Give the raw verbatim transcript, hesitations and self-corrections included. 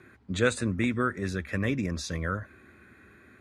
Justin Bieber is a Canadian singer.